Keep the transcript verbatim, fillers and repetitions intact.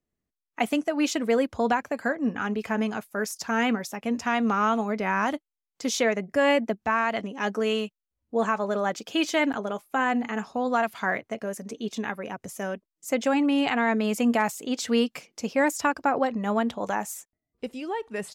I think that we should really pull back the curtain on becoming a first-time or second-time mom or dad to share the good, the bad, and the ugly. We'll have a little education, a little fun, and a whole lot of heart that goes into each and every episode. So join me and our amazing guests each week to hear us talk about what no one told us. If you like this